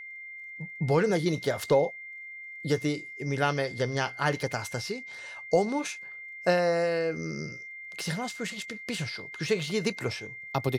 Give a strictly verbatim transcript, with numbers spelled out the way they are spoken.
μπορεί να γίνει και αυτό, γιατί μιλάμε για μια άλλη κατάσταση, όμως ε, ξεχνάς ποιους έχεις πίσω σου, ποιους έχεις δίπλο σου. Από τη